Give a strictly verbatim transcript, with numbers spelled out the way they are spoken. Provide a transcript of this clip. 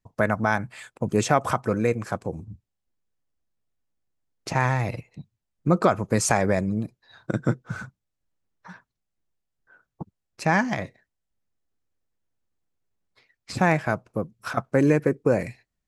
ออกไปนอกบ้านผมจะชอบขับรถเล่นครับผมใช่เมื่อก่อนผมเป็นสายแว้นใช่ใช่ครับแบบขับไปเรื่อยไปเปื่อย